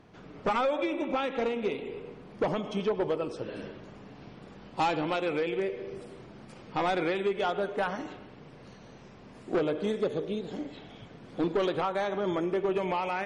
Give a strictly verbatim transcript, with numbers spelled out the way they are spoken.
प्रायोगिक उपाय करेंगे तो हम चीजों को बदल सकते हैं। आज हमारे रेलवे हमारे रेलवे की आदत क्या है? वो लकीर के फकीर हैं। उनको लिखा गया कि भाई मंडे को जो माल आए